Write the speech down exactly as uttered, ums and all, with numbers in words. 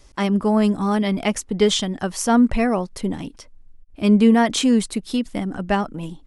I am going on an expedition of some peril tonight, and do not choose to keep them about me.